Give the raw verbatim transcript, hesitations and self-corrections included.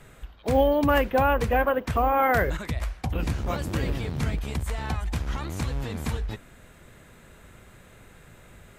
Oh my god, the guy by the car! Okay. Let's break it, break it down. I'm flipping, flipping.